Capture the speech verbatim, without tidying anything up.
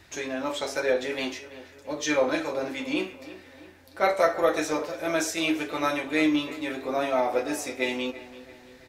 czyli najnowsza seria dziewięć od zielonych, od Nvidia. Karta akurat jest od M S I w wykonaniu gaming, nie w wykonaniu, a w edycji gaming.